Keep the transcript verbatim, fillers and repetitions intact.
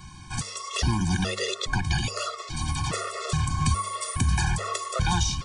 छोड़ वरना इधर ही काट डालेगा।